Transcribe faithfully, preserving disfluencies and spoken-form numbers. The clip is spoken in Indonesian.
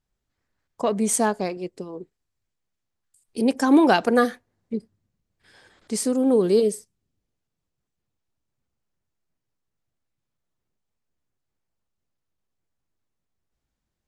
Kok bisa kayak gitu? Ini kamu nggak pernah di- disuruh nulis?